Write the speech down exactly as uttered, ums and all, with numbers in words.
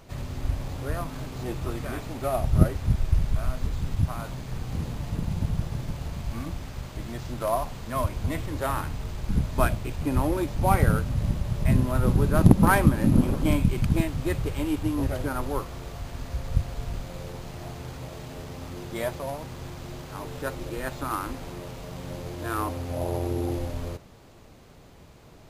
Well, it's pretty decent job, right? Uh, this is positive. Hmm? Ignition's off? No, ignition's on. But it can only fire, and when it, without priming it, you can't. It can't get to anything okay. that's going to work. Gas off? I'll shut the gas on. Now.